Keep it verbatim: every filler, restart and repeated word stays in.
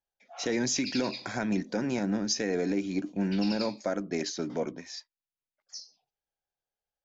Si hay un ciclo hamiltoniano, se debe elegir un número par de estos bordes.